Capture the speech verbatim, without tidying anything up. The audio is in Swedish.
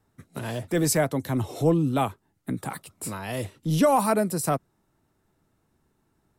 Nej. Det vill säga att de kan hålla en takt. Nej. Jag hade inte satt